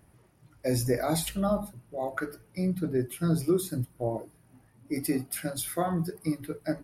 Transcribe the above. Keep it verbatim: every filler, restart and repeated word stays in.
As the astronaut walked into the translucent pod, it transformed into an